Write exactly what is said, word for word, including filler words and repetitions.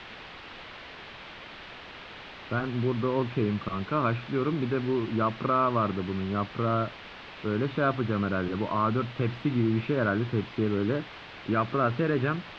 Ben burada okeyim kanka. Haşlıyorum. Bir de bu yaprağı vardı bunun. Yaprağı böyle şey yapacağım herhalde. Bu A dört tepsi gibi bir şey herhalde. Tepsiye böyle yaprağı sereceğim.